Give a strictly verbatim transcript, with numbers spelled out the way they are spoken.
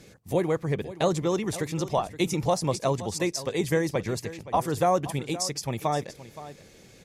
Void where prohibited. Eligibility restrictions apply. eighteen plus in most eligible states, but age varies by jurisdiction. Offer is valid between eight six twenty-five